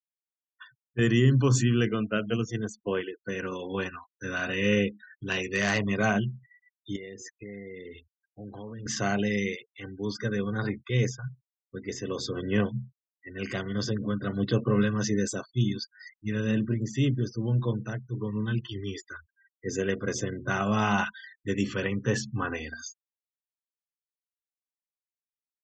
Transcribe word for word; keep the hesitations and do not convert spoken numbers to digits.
Sería imposible contártelo sin spoiler, pero bueno, te daré la idea general y es que un joven sale en busca de una riqueza porque se lo soñó. En el camino se encuentran muchos problemas y desafíos y desde el principio estuvo en contacto con un alquimista que se le presentaba de diferentes maneras.